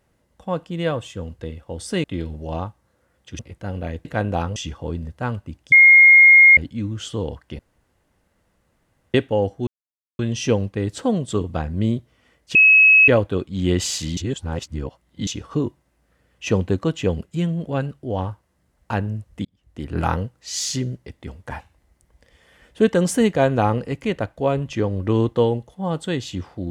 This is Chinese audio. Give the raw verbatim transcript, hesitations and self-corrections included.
看见了上帝互说着话，就是会当来间人是互因会当伫来有所见。一部分上帝创造万物，照着伊的时来着，伊是好。上帝阁将永远话安置伫人心的中间。所以当世间人会价值观将劳动看做是负